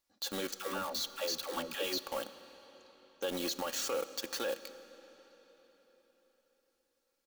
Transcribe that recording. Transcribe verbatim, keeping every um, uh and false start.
to move the mouse based on my gaze point, then use my foot to click.